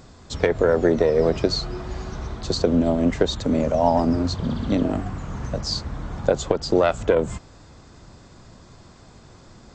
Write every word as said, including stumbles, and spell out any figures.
newspaper every day, which is just of no interest to me at all. And was, you know, that's that's what's left of